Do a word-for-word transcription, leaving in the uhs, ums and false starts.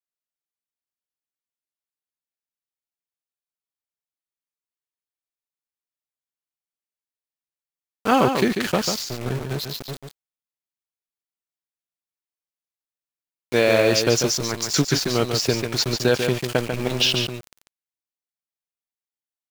Ah, okay, krass. Ja, ich weiß, was du meinst. Zug ist immer ein bisschen, du bist mit sehr vielen fremden Menschen.